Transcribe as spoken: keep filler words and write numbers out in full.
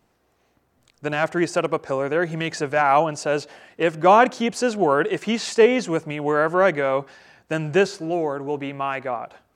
Then after he set up a pillar there, he makes a vow and says, if God keeps his word, if he stays with me wherever I go, then this Lord will be my God.